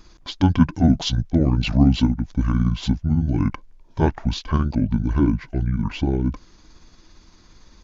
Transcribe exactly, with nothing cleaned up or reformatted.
Stunted oaks and thorns rose out of the haze of moonlight that was tangled in the hedge on either side.